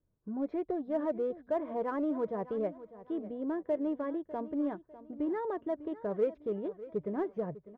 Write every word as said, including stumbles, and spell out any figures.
मुझे तो यह देखकर हैरानी हो जाती है कि बीमा करने वाली कंपनियां बिना मतलब के कवरेज के लिए कितना ज्यादा